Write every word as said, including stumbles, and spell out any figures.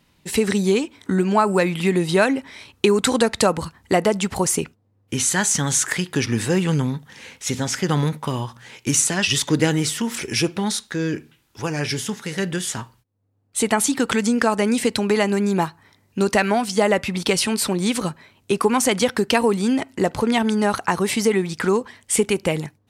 Février, le mois où a eu lieu le viol, et autour d'octobre, la date du procès. Et ça, c'est inscrit, que je le veuille ou non, c'est inscrit dans mon corps. Et ça, jusqu'au dernier souffle, je pense que, voilà, je souffrirai de ça. C'est ainsi que Claudine Cordani fait tomber l'anonymat, notamment via la publication de son livre, et commence à dire que Caroline, la première mineure à refuser le huis clos, c'était elle.